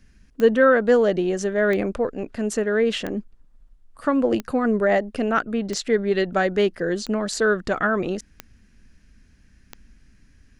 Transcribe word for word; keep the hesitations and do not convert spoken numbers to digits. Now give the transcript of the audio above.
The durability is a very important consideration. Crumbly cornbread cannot be distributed by bakers nor served to armies.